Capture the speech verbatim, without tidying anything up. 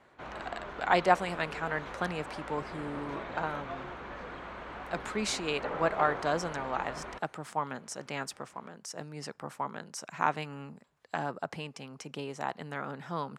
I definitely have encountered plenty of people who um, appreciate what art does in their lives, a performance, a dance performance, a music performance, having a, a painting to gaze at in their own home,